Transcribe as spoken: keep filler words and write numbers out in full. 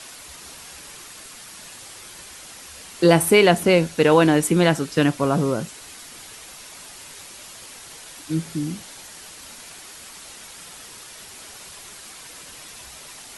La sé, la sé, pero bueno, decime las opciones por las dudas. Ujú.